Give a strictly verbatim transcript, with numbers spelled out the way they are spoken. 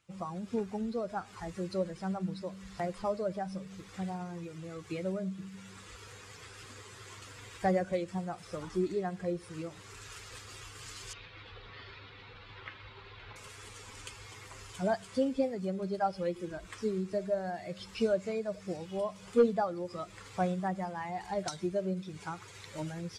防护工作上还是做的相当不错。来操作一下手机，看看有没有别的问题。大家可以看到，手机依然可以使用。好了，今天的节目就到此为止了。至于这个 H Q Z 的火锅味道如何，欢迎大家来爱搞机这边品尝。我们